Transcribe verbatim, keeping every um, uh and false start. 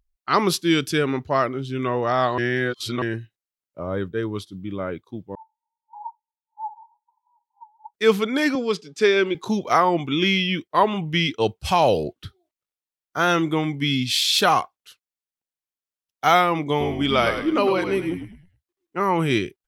I'ma still tell my partners, you know, I you know, uh, if they was to be like, Coop, if a nigga was to tell me, Coop, I don't believe you, I'm gonna be appalled. I'm gonna be shocked. I'm gonna be like, you know what, nigga? Go ahead.